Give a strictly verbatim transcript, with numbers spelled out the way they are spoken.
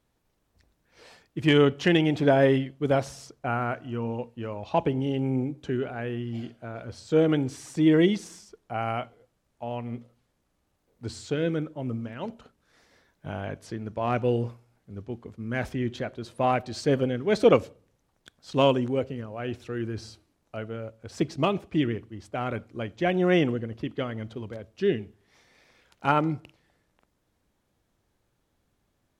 If you're tuning in today with us, uh, you're you're hopping in to a, uh, a sermon series uh, on the Sermon on the Mount. Uh, it's in the Bible, in the book of Matthew, chapters five to seven, and we're sort of slowly working our way through this over a six-month period. We started late January, and we're going to keep going until about June. Um,